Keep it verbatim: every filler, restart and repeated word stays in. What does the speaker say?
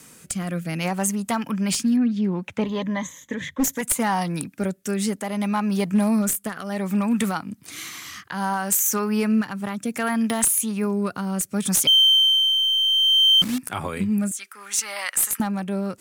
Čároven. Já vás vítám u dnešního dílu, který je dnes trošku speciální, protože tady nemám jednoho hosta, ale rovnou dva. A jsou jim Vráťa Kalenda, C E O společnosti. Ahoj. Moc děkuju, že se s náma do